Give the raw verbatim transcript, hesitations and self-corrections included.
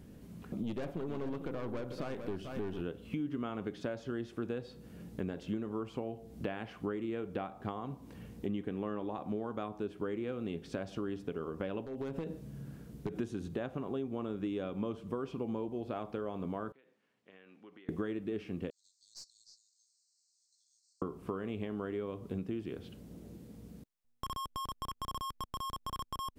You definitely want to look at our website. There's there's a huge amount of accessories for this, and that's universal dash radio dot com. And you can learn a lot more about this radio and the accessories that are available with it. But this is definitely one of the uh, most versatile mobiles out there on the market, and would be a great addition to for, for any ham radio enthusiast.